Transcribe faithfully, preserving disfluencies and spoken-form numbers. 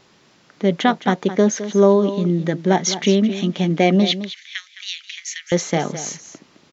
The drug particles flow in the bloodstream and can damage healthy and cancerous cells.